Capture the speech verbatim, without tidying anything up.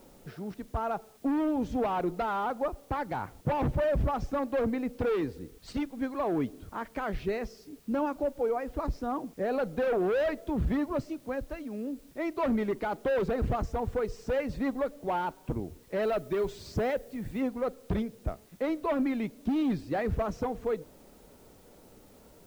ajuste para o usuário da água pagar. Qual foi a inflação dois mil e treze? cinco vírgula oito. A CAGES não acompanhou a inflação. Ela deu oito vírgula cinquenta e um. Em dois mil e quatorze, a inflação foi seis vírgula quatro. Ela deu sete vírgula trinta. Em dois mil e quinze, a inflação foi